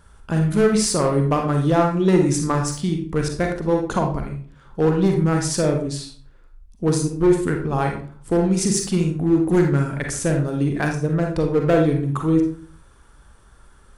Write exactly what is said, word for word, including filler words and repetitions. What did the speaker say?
I'm very sorry, but my young ladies must keep respectable company, or leave my service, was the brief reply, for Missus King grew grimmer externally as the mental rebellion increased.